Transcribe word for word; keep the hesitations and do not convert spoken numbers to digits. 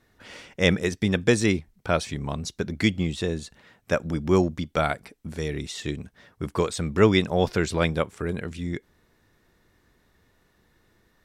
Um, it's been a busy past few months, but the good news is that we will be back very soon. We've got some brilliant authors lined up for interview.